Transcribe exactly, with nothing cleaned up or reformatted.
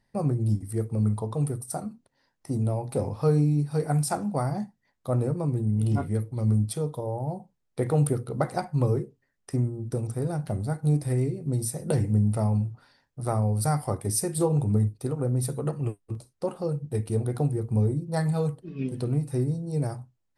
mà mình nghỉ việc mà mình có công việc sẵn thì nó kiểu hơi hơi ăn sẵn quá ấy. Còn nếu mà mình nghỉ việc mà mình chưa có cái công việc backup mới thì mình tưởng thấy là cảm giác như thế mình sẽ đẩy mình vào vào ra khỏi cái safe zone của mình, thì lúc đấy mình sẽ có động lực tốt hơn để kiếm cái công việc mới nhanh hơn. Ừ. Thì Tuấn Huy thấy như nào?